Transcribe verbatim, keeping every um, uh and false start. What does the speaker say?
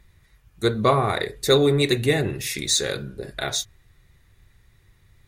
"Good-bye, till we meet again," she said, as